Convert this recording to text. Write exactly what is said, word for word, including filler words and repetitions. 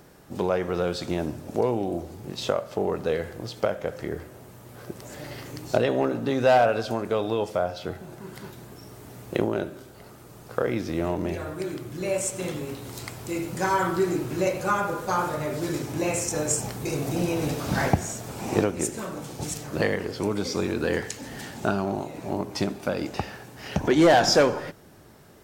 belabor those again. Whoa, it shot forward there. Let's back up here. I didn't want to do that. I just wanted to go a little faster. It went crazy on me. We are really blessed in it. That God really blessed, God the Father has really blessed us in being in Christ. It'll get, it's coming. It's coming. There it is. We'll just leave it there. I won't, won't tempt fate. But yeah, so